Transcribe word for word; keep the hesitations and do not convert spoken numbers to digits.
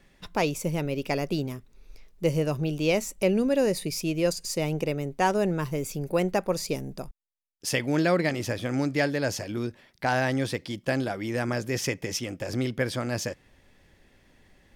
países de América Latina. Desde dos mil diez, el número de suicidios se ha incrementado en más del cincuenta por ciento. Según la Organización Mundial de la Salud, cada año se quitan la vida a más de setecientas mil personas.